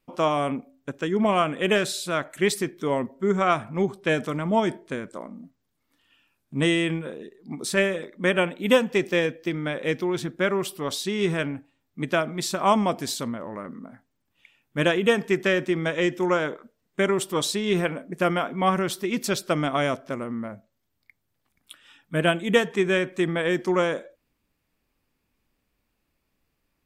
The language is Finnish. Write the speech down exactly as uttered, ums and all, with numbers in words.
sanotaan, että Jumalan edessä kristitty on pyhä, nuhteeton ja moitteeton, niin se meidän identiteettimme ei tulisi perustua siihen, mitä, missä ammatissa me olemme. Meidän identiteetimme ei tule perustua siihen, mitä me mahdollisesti itsestämme ajattelemme. Meidän identiteettimme ei tule